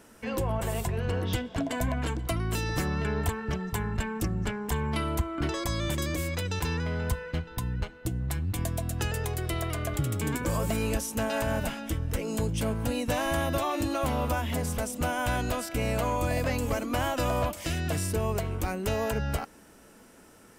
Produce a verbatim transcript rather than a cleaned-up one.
You want that good shit. No digas nada, ten mucho cuidado, no bajes las manos que hoy vengo armado. Me sobra el valor pa